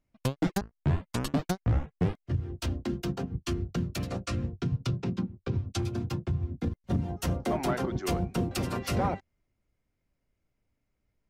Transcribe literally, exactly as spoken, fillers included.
I'm Michael Jordan. Stop.